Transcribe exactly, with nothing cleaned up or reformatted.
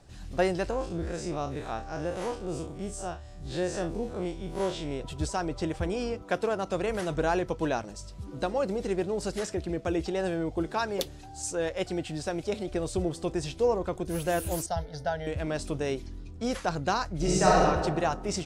Да и для того, для того зарубиться джи эс эм-группами и прочими чудесами телефонии, которые на то время набирали популярность. Домой Дмитрий вернулся с несколькими полиэтиленовыми кульками с этими чудесами техники на сумму в сто тысяч долларов, как утверждает он сам изданию эм эс Today. И тогда, десятого октября тысяча